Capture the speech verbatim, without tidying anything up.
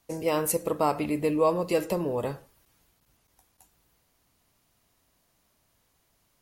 Sembianze probabili dell'uomo di Altamura.